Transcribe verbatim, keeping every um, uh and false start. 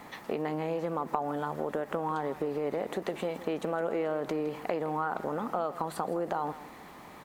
ဒီနိုင်ငံရေးထဲမှာပါဝင်လာဖို့အတွက်တွန်းအားတွေပေးခဲ့တယ်အထူးသဖြင့်ဒီကျမတို့ဒီအဲ့တုန်းကပေါ့နော်အခေါင်းဆောင်ဦးတောင်